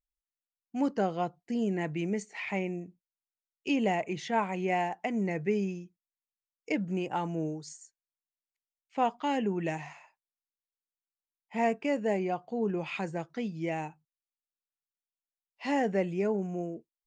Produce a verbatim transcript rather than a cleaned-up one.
متغطين بمسح إلى إشعيا النبي ابن آموس، فقالوا له: هكذا يقول حزقيا: هذا اليوم